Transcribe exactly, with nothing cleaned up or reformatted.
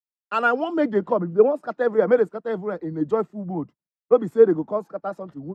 And I won't make the come. If they want scatter everywhere, I make it scatter everywhere in a joyful mood. Don't be say they go come scatter something.